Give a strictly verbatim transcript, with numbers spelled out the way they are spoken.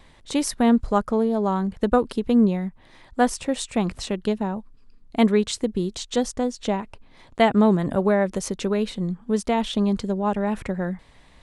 She swam pluckily along, the boat keeping near, lest her strength should give out, and reached the beach just as Jack, that moment aware of the situation, was dashing into the water after her.